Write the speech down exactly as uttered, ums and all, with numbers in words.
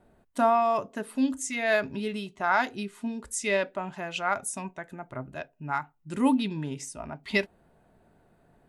to te funkcje jelita i funkcje pęcherza są tak naprawdę na drugim miejscu, a na pierwszym